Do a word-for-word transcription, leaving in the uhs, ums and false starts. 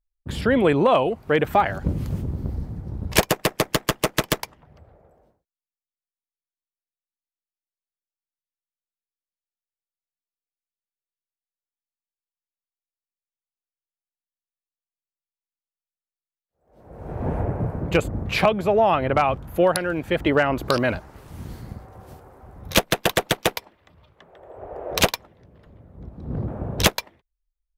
Extremely low rate of fire. Just chugs along at about four hundred fifty rounds per minute.